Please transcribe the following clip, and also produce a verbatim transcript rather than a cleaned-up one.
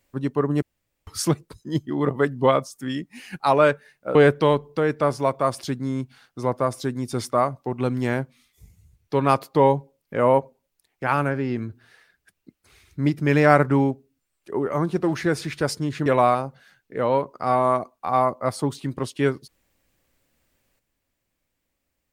pravděpodobně poslední úroveň bohatství, ale to je, to, to je ta zlatá střední, zlatá střední cesta, podle mě. To nad to, jo, já nevím, mít miliardu, on tě to už je si šťastnější dělá, jo, a, a, a jsou s tím prostě